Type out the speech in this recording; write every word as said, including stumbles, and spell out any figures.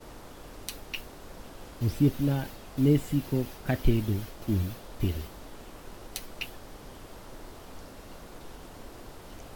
Osiepna ne siko katedo kuon pile.